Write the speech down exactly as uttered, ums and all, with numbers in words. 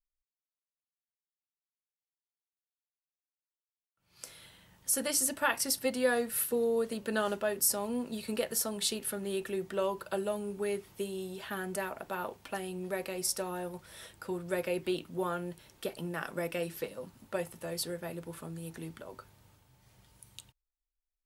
So this is a practice video for the Banana Boat song. You can get the song sheet from the Igloo blog along with the handout about playing reggae style called Reggae Beat one, Getting That Reggae Feel. Both of those are available from the Igloo blog.